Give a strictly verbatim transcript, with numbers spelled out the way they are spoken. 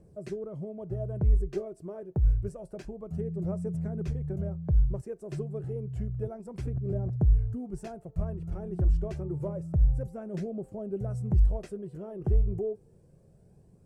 Also der Homo, der dann diese Girls meidet. Bis aus der Pubertät und hast jetzt keine Pickel mehr. Machst jetzt auf souveränen Typ, der langsam ficken lernt. Du bist einfach peinlich, peinlich am Stottern, du weißt. Selbst deine Homo-Freunde lassen dich trotzdem nicht rein. Regenbogen.